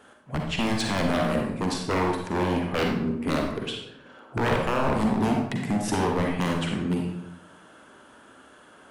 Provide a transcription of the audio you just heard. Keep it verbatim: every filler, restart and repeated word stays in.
What chance had I against those three hardened gamblers, who had all in league to conceal their hands from me?